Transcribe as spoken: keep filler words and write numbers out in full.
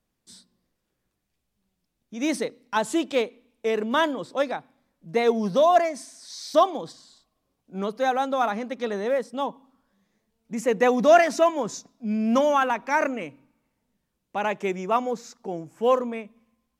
Y dice, así que hermanos, oiga, deudores somos. No estoy hablando a la gente que le debes, no. Dice, deudores somos, no a la carne, para que vivamos conforme